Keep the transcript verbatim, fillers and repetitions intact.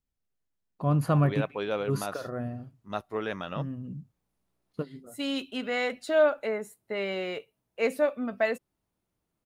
कौन सा hubiera material podido haber use más, कर रहे हैं। más problema, ¿no? Mm, Sí, y de hecho, este, eso me parece